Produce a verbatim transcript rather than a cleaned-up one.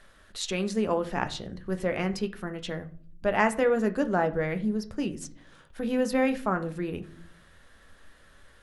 strangely old-fashioned, with their antique furniture, but as there was a good library he was pleased, for he was very fond of reading.